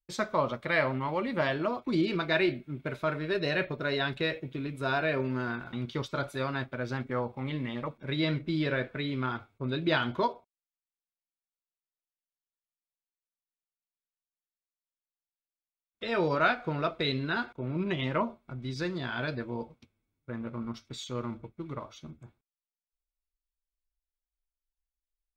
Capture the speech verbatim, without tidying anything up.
Stessa cosa, crea un nuovo livello. Qui magari per farvi vedere potrei anche utilizzare un'inchiostrazione, per esempio con il nero, riempire prima con del bianco. E ora con la penna, con un nero, a disegnare, devo prendere uno spessore un po' più grosso.